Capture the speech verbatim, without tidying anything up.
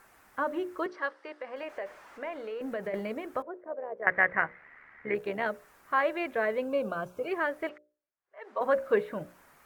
अभी कुछ हफ्ते पहले तक मैं लेन बदलने में बहुत घबरा जाता था, लेकिन अब हाईवे ड्राइविंग में मास्टरी हासिल कर मैं बहुत खुश हूँ।